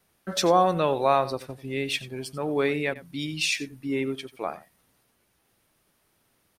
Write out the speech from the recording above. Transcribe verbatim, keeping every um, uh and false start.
To all known laws of aviation, there is no way a bee should be able to fly.